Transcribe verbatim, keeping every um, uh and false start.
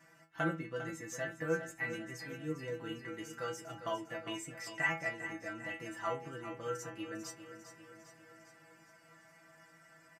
Hello people, this is Self-Turds, and in this video we are going to discuss about a basic stack algorithm, that is how to reverse a given string.